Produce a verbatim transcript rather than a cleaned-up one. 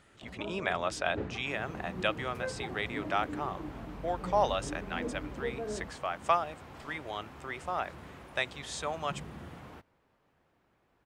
You can email us at g m at w m s c radio dot com or call us at nine seven three, six five five, three one three five. Thank you so much.